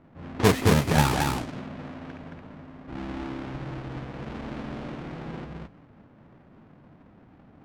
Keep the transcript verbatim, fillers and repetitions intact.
Put him down.